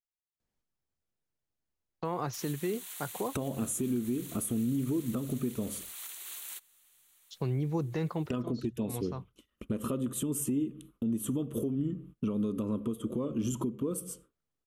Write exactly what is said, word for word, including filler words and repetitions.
Tend à s'élever à quoi? Tend à s'élever à son niveau d'incompétence. Son niveau d'incompétence. D'incompétence, ouais. Ça La traduction, c'est on est souvent promu, genre dans, dans un poste ou quoi, jusqu'au poste